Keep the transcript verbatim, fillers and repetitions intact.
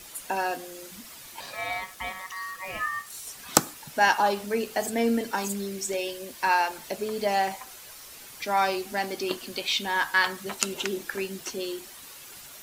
Um, but I re at the moment I'm using um, Aveda Dry Remedy Conditioner and the Fuji Green Tea